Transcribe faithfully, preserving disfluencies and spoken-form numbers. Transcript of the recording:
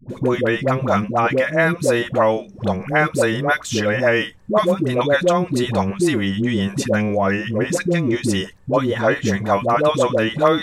配備更強大嘅 M 四 Pro 同 M 四 Max 處理器，該款電腦嘅裝置同 Siri 語言設定為美式英語時，可以喺全球大多數地區